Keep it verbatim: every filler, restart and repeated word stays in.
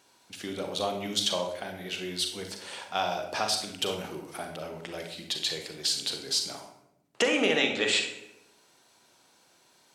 interview that was on News Talk, and it is with uh, Pascal Donoghue, and I would like you to take a listen to this now. Damien English